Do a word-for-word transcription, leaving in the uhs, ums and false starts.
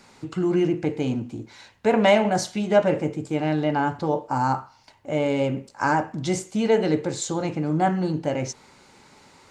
pluriripetenti. Per me è una sfida perché ti tiene allenato a, eh, a gestire delle persone che non hanno interesse